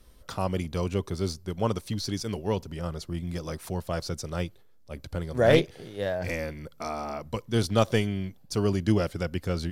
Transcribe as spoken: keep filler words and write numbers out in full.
comedy dojo, because there's the, one of the few cities in the world, to be honest, where you can get like four or five sets a night, like depending on the right? night. Yeah. And uh, but there's nothing to really do after that because